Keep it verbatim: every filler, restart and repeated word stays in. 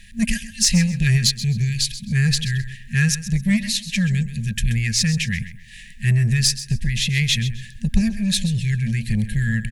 The cat was hailed by his august master as the greatest German of the twentieth century, and in this appreciation the populace wholeheartedly concurred.